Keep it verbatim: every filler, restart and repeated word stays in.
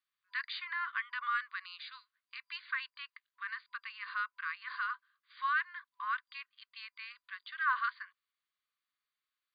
दक्षिण अंडमान वनेषु एपिफाइटिक वनस्पतयः प्रायः फर्न ऑर्किड इत्येते प्रचुराः सन्ति।